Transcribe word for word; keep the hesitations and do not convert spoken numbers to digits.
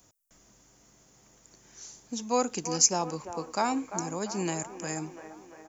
сборки для слабых пк на родина рп